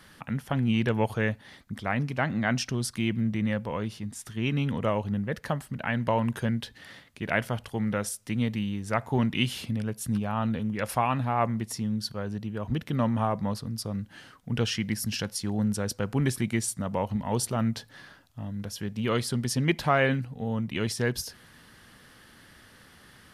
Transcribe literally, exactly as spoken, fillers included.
Anfang jeder Woche einen kleinen Gedankenanstoß geben, den ihr bei euch ins Training oder auch in den Wettkampf mit einbauen könnt. Geht einfach darum, dass Dinge, die Sacco und ich in den letzten Jahren irgendwie erfahren haben, beziehungsweise die wir auch mitgenommen haben aus unseren unterschiedlichsten Stationen, sei es bei Bundesligisten, aber auch im Ausland, dass wir die euch so ein bisschen mitteilen und ihr euch selbst